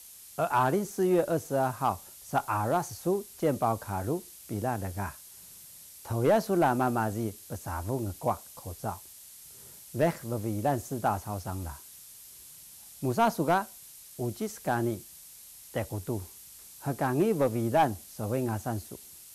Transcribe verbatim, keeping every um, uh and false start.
而阿历四月二十二号是阿拉斯苏健保卡路比拉那个，头一苏拉妈妈是不啥物个挂口罩，weg不为难四大超商啦。穆萨苏个五 G 斯干尼，带古度，和讲伊不为难所谓阿三数。